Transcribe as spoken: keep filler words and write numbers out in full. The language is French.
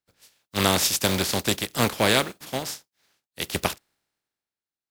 On a un système de santé qui est incroyable, France, et qui est parti